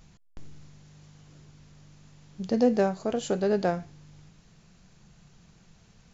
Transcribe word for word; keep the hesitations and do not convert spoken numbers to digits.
да да да хорошо да да да